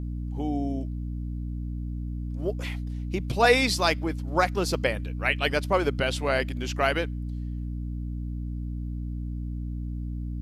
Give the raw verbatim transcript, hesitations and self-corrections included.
who he plays like with reckless abandon, right? Like that's probably the best way I can describe it.